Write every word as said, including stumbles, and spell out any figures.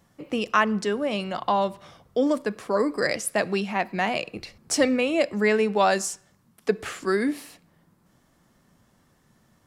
the undoing of all of the progress that we have made. To me, it really was the proof